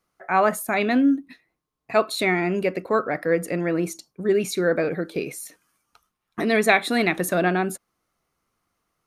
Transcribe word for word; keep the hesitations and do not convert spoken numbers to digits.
Alice Simon helped Sharon get the court records and released released to her about her case. And there was actually an episode on Unsolved